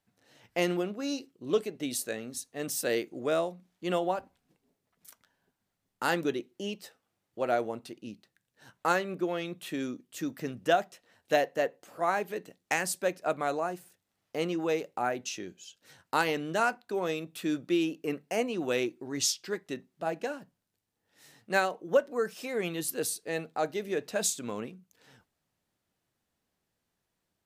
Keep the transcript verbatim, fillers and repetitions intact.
And when we look at these things and say, well, you know what? I'm going to eat what I want to eat. I'm going to, to conduct that, that private aspect of my life any way I choose. I am not going to be in any way restricted by God. Now, what we're hearing is this, and I'll give you a testimony.